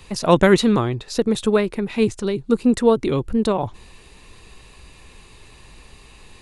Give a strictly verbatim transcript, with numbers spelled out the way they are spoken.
Yes, I'll bear it in mind, said Mister Wakeham hastily, looking toward the open door.